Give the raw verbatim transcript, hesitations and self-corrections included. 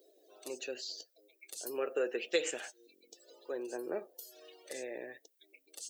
muchos han muerto de tristeza, cuentan, ¿no? Eh,